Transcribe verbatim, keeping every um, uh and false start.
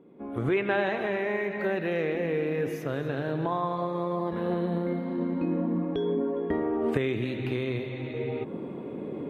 विनय करे सनमान तेहि के